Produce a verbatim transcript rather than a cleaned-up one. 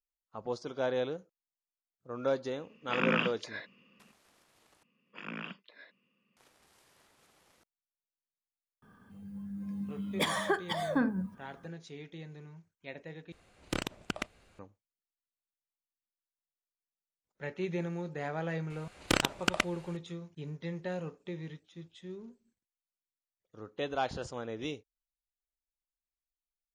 అపోస్తుల కార్యాలు రెండో అధ్యాయం నలభై రెండో వచనం. రొట్టె విరుచుట యందును ప్రార్థన చేయుట యందును ఎడతెగక ప్రతి దినము దేవాలయంలో తప్పక కూడుకొనుచు ఇంటింట రొట్టె విరుచుచు. రొట్టె ద్రాక్షరసం అనేది